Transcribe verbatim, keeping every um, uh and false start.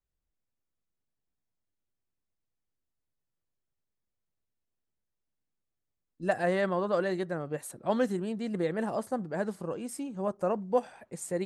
لا، هي الموضوع ده قليل جدا لما بيحصل. عملة الميم دي اللي بيعملها اصلا بيبقى هدفه الرئيسي هو التربح السريع